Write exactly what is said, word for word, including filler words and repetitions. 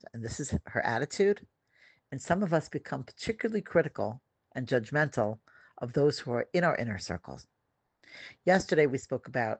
and this is her attitude. And some of us become particularly critical and judgmental of those who are in our inner circles. Yesterday, we spoke about